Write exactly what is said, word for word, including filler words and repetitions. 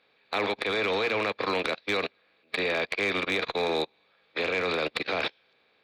algo que ver o era una prolongación de aquel viejo guerrero del Antijás.